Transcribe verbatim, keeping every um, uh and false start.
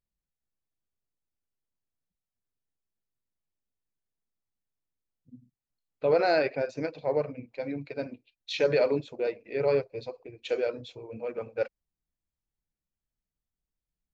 طب انا كان سمعت خبر من كام يوم كده ان تشابي الونسو جاي. ايه رايك في صفقه تشابي الونسو ان هو يبقى مدرب؟